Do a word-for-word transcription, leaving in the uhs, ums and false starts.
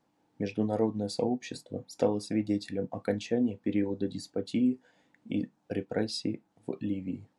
Международное сообщество стало свидетелем окончания периода деспотии и репрессий в Ливии.